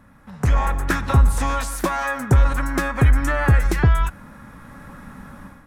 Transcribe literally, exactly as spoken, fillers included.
Ты танцуешь своим бедрами при мне.